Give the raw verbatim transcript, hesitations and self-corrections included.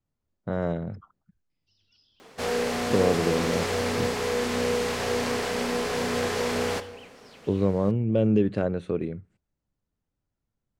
Ha, doğru doğru haklısın. O zaman ben de bir tane sorayım.